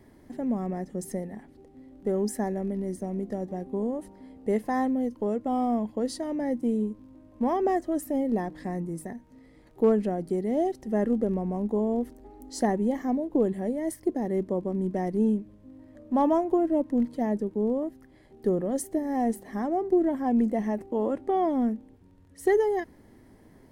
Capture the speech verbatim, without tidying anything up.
محمد حسین رفت. به او سلام نظامی داد و گفت بفرمایید قربان، خوش آمدید. محمد حسین لبخندی زد. گل را گرفت و رو به مامان گفت شبیه همون گل‌هایی است که برای بابا میبریم. مامان گل را بول کرد و گفت درست است، همان بو را هم میدهد قربان. صدای